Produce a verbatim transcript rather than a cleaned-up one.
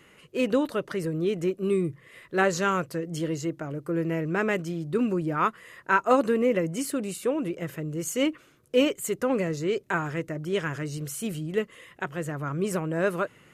et d'autres prisonniers détenus. La junte, dirigée par le colonel Mamadi Doumbouya, a ordonné la dissolution du F N D C et s'est engagée à rétablir un régime civil après avoir mis en œuvre